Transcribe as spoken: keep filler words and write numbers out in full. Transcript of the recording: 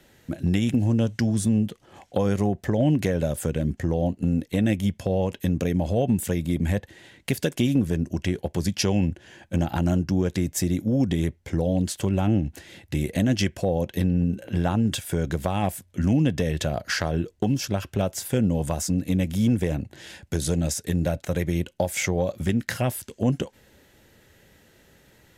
negenhonderdduizend euro Plangelder für den planten Energieport in Bremerhaven freigegeben hat, gibt das Gegenwind ut die Opposition. In einer anderen durch die C D U, die plans zu lang. Die Energieport in Land für Gewarf Lune-Delta schall Umschlagplatz für Norwassen Energien werden. Besonders in dat Rebet Offshore Windkraft und